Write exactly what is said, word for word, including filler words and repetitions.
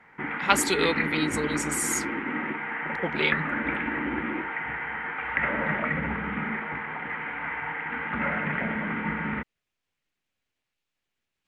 hast du irgendwie so dieses Problem.